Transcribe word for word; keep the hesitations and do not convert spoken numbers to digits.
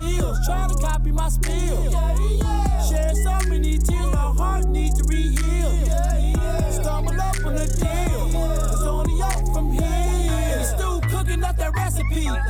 Try to copy my spiel. Yeah, yeah. Shed so many tears, my heart needs to re-heal. Yeah, yeah. Stumble up on the deal. It's only up from here. And the stew cooking up that recipe.